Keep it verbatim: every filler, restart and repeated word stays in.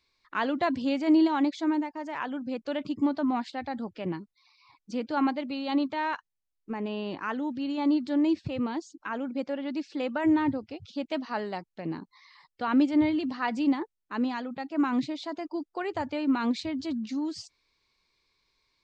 আলুটা ভেজে নিলে অনেক সময় দেখা যায় আলুর ভেতরে ঠিক মতো মশলাটা ঢোকে না। যেহেতু আমাদের বিরিয়ানিটা মানে আলু বিরিয়ানির জন্যই ফেমাস, আলুর ভেতরে যদি ফ্লেভার না ঢোকে খেতে ভাল লাগবে না। তো আমি জেনারেলি ভাজি না, আমি আলুটাকে মাংসের সাথে কুক করি, তাতে ওই মাংসের যে জুস